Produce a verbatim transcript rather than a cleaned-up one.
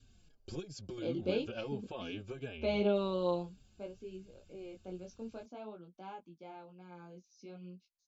el vape, pero, pero sí, eh, tal vez con fuerza de voluntad y ya una decisión